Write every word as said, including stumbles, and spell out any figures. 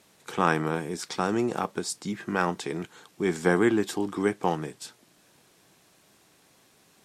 climber is climbing up a steep mountain with very little grip on it.